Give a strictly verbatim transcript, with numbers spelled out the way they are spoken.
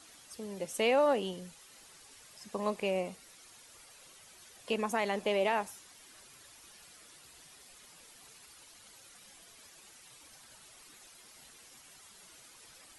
es un deseo y supongo que, que más adelante verás.